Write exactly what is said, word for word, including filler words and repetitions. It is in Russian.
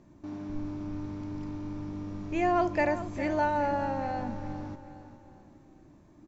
Фиалка расцвела.